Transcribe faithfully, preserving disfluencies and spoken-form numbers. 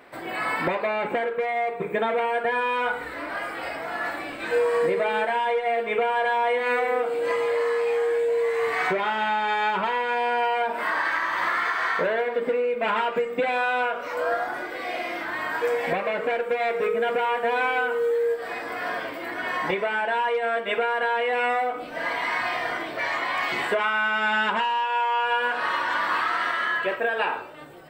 मम सर्व विघ्नबाधा निवाराय निवाराय स्वाहा। ओम श्री महाविद्या मम सर्व विघ्नबाधा निवाराय निवाराय स्वाहा। केत्रला